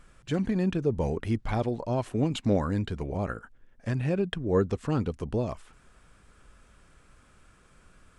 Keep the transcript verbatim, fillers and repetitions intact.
Jumping into the boat, he paddled off once more into the water and headed toward the front of the bluff.